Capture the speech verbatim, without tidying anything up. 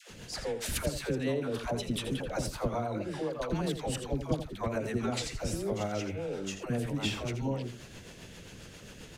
Est-ce que façonner notre attitude pastorale, comment est-ce qu'on se comporte dans la démarche pastorale? On a vu des changements